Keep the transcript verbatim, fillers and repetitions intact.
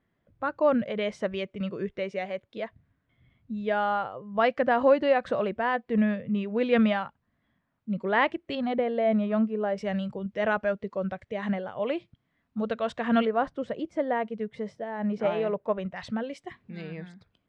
pakon edessä vietti niinku yhteisiä hetkiä. Ja vaikka tämä hoitojakso oli päättynyt, niin Williamia niinku lääkittiin edelleen ja jonkinlaisia niinku terapeuttikontakteja hänellä oli. Mutta koska hän oli vastuussa itselääkityksestään, niin se Ai. ei ollut kovin täsmällistä. Niin just.